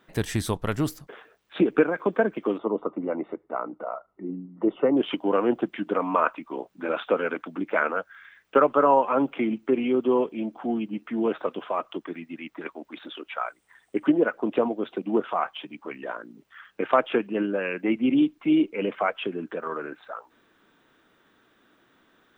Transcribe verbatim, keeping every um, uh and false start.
metterci sopra, giusto? Sì, per raccontare che cosa sono stati gli anni settanta, il decennio sicuramente più drammatico della storia repubblicana, però però anche il periodo in cui di più è stato fatto per i diritti e le conquiste sociali. E quindi raccontiamo queste due facce di quegli anni, le facce del, dei diritti e le facce del terrore del sangue.